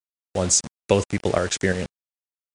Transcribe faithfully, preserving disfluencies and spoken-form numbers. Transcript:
once both people are experienced.